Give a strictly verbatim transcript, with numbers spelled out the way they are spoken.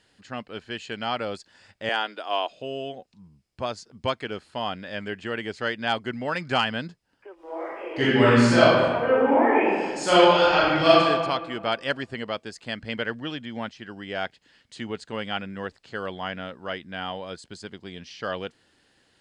Trump aficionados, and a whole bus bucket of fun. And they're joining us right now. Good morning, Diamond. Good morning. Good morning, Soph. Good morning. So uh, I would love to talk to you about everything about this campaign, but I really do want you to react to what's going on in North Carolina right now, uh, specifically in Charlotte.